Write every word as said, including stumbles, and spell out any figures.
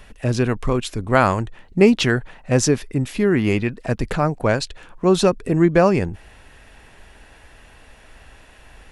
as it approached the ground, nature, as if infuriated at the conquest, rose up in rebellion.